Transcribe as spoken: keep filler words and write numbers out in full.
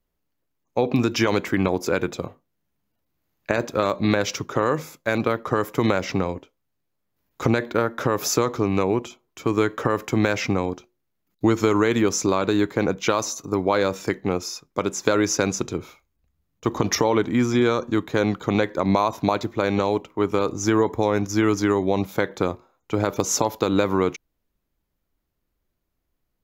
Open the Geometry Nodes editor. Add a Mesh to Curve and a Curve to Mesh node. Connect a Curve Circle node to the Curve to Mesh node. With the radius slider you can adjust the wire thickness, but it's very sensitive. To control it easier, you can connect a Math Multiply node with a zero point zero zero one factor to have a softer leverage.